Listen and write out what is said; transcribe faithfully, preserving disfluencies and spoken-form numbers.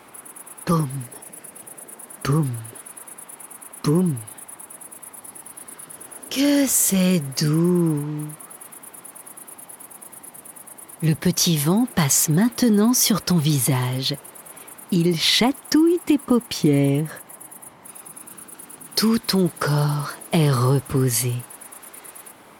Boom, boum, boum. Que c'est doux! Le petit vent passe maintenant sur ton visage. Il chatouille tes paupières. Tout ton corps est reposé.